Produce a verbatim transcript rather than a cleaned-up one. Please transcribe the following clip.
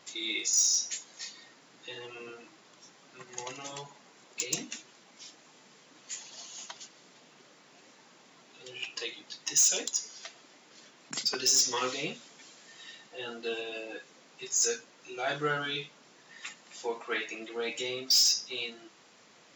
is um, mono gain. I should take it to this side. So this is monogain, and uh, it's a library for creating gray games in